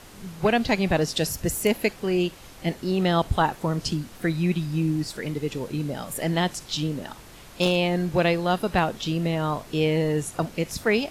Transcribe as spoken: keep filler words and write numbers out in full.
what I'm talking about is just specifically an email platform to, for you to use for individual emails, and that's Gmail. And what I love about Gmail is um, it's free.